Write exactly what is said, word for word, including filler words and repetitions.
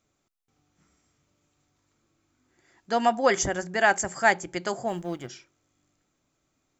дома больше разбираться в хате петухом будешь